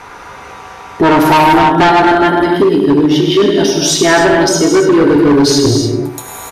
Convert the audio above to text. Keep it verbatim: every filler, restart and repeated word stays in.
Però fa augmentar la demanda química d'oxigen associada a la seva biodegradació.